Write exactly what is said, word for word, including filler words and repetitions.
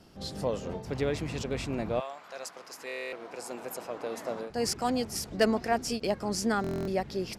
stworzył. Spodziewaliśmy się czegoś innego. Teraz protestuje, aby prezydent wycofał te ustawy. To jest koniec demokracji, jaką znam, jakiej chcę.